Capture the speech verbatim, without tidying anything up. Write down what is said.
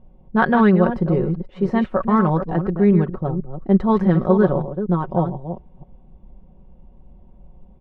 Not knowing what to do, she sent for Arnold at the Greenwood Club and told him a little, not all.